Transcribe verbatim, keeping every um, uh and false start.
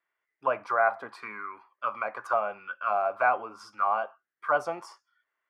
like draft or two of Mechaton, uh, that was not present.